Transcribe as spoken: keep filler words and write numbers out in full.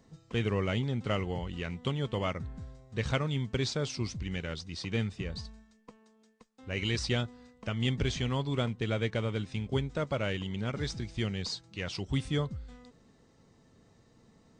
Pedro Laín Entralgo y Antonio Tobar dejaron impresas sus primeras disidencias. La Iglesia también presionó durante la década del cincuenta para eliminar restricciones que, a su juicio,